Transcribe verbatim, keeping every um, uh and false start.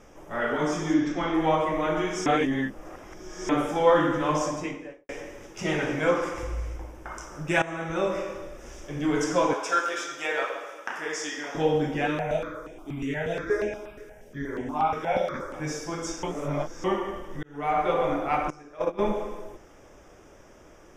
All right, once you do twenty walking lunges, you're on the floor. You can also take that can of milk, gallon of milk, and do what's called a Turkish get up. Okay, so you're gonna hold the gallon up in the air like that. You're gonna rock up. This foot's on the floor. You're gonna rock up on the opposite elbow.